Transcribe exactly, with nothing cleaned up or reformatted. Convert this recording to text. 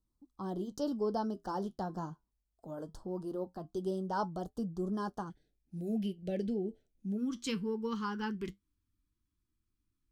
ಆ ರಿಟೇಲ್ ಗೋದಾಮಿಗ್ ಕಾಲಿಟ್ಟಾಗ ಕೊಳ್ತ್‌ಹೋಗಿರೋ ಕಟ್ಟಿಗೆಯಿಂದ ಬರ್ತಿದ್ ದುರ್ನಾತ ಮೂಗಿಗ್ ಬಡ್ದು ಮೂರ್ಛೆ ಹೋಗೋ ಹಾಗಾಗ್ಬಿಡ್ತು.